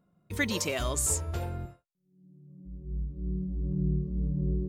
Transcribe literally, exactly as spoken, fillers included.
for details.